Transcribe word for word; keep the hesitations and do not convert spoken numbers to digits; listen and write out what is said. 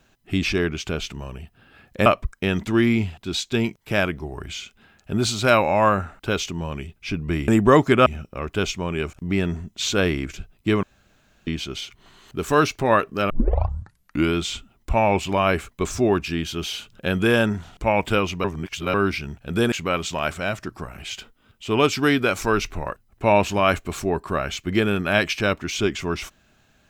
he shared his testimony, and up in three distinct categories. And this is how our testimony should be. And he broke it up, our testimony of being saved, given Jesus. The first part that is Paul's life before Jesus, and then Paul tells about the conversion, and then it's about his life after Christ. So let's read that first part, Paul's life before Christ, beginning in Acts chapter six, verse four.